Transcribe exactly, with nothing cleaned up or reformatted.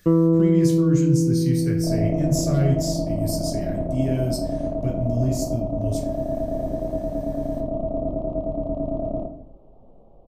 Previous versions, this used to say insights, it used to say ideas, but at least the most